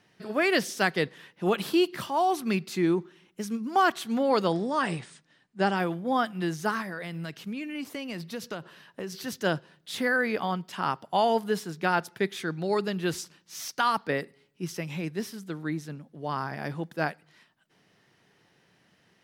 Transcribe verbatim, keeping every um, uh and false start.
Wait a second. What he calls me to is much more the life that I want and desire. And the community thing is just a is just a cherry on top. All of this is God's picture. More than just stop it, he's saying, hey, this is the reason why. I hope that